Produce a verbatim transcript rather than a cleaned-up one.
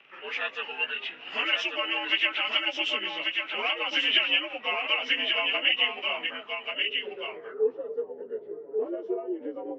Ushatse kuvuga iki? None se ubwo niba uziki nshatse gusubiza urabaza ibijyanye n'umuganga urazi ibijyanye n'iki muganga n'iki muganga ushatse kuvuga iki? None se uranyinjiza mu